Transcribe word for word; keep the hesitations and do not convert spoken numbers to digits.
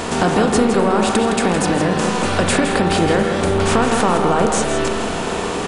a built-in garage door transmitter, a trip computer, front fog lights,